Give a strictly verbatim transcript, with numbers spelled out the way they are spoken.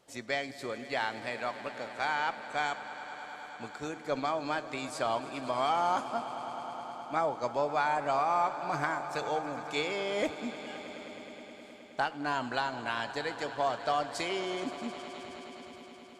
สิแบ่งสวนยางให้ดอกมันก็ครับครับเมื่อคืนก็เมามาตีสองอีหมอเมากับบ่ว่าดอกมาหักสะองเก๋ตักน้ำล้างหน้าจะได้เจ้าพ่อตอนซีน